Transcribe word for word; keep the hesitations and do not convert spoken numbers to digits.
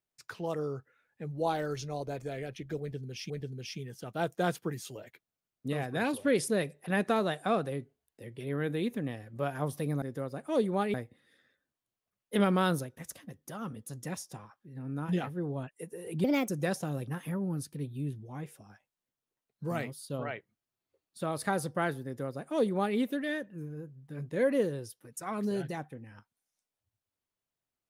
clutter and wires and all that that actually go into the machine, into the machine and stuff. That that's pretty slick. Yeah, that was, that was pretty slick. And I thought like, oh, they they're getting rid of the Ethernet. But I was thinking like, I was like, oh, you want like, in my mind's like, that's kind of dumb. It's a desktop, you know. Not yeah. everyone. It, it, given that it's a desktop, like not everyone's gonna use Wi-Fi. Right. You know? So right. So I was kind of surprised with it. I was like, oh, you want Ethernet? There it is. But it's on exactly. the adapter now.